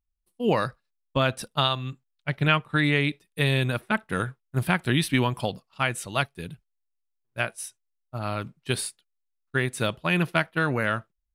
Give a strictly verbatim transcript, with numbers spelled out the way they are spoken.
before, but um, I can now create an effector. And in fact, there used to be one called hide selected. That's uh, just creates a plane effector where